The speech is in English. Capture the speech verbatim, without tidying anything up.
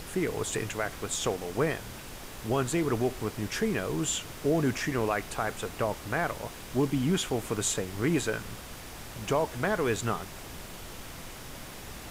fields to interact with solar wind. Ones able to work with neutrinos, or neutrino-like types of dark matter, will be useful for the same reason. Dark matter is not